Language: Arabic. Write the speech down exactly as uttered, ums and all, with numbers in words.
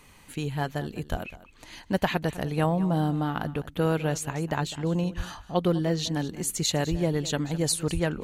في هذا الإطار. نتحدث اليوم مع الدكتور سعيد عجلوني، عضو اللجنة الاستشارية للجمعية السورية